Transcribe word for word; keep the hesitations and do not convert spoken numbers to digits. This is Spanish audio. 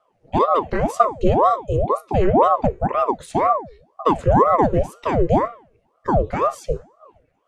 Pimental se obtiene en nuestra arma por reducción de fluoruro de escandio con calcio.